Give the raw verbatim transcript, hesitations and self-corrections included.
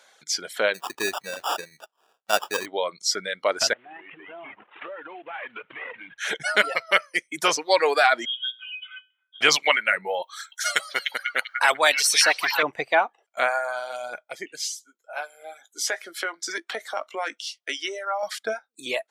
an offence he did and had what he wants, and then by the second movie, throw all that in the bin. Yeah. He doesn't want all that. He doesn't want it no more. And where does the second film pick up? Uh, I think this, uh, the second film, does it pick up like a year after? Yeah.